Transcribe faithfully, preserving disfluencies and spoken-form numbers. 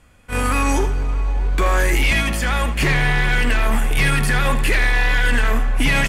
But you don't care, no, you don't care, no, you